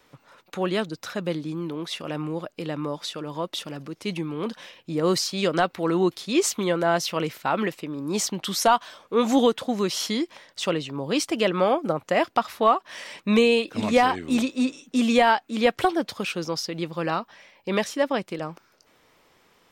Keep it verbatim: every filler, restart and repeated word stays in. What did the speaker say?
pour lire de très belles lignes donc sur l'amour et la mort, sur l'Europe, sur la beauté du monde. Il y a aussi, il y en a pour le wokisme, il y en a sur les femmes, le féminisme, tout ça. On vous retrouve aussi sur les humoristes également, d'Inter parfois. Mais il y, a, il, il, il, y a, il y a plein d'autres choses dans ce livre-là. Et merci d'avoir été là.